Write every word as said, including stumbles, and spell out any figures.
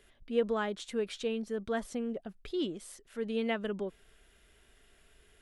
be obliged to exchange the blessing of peace for the inevitable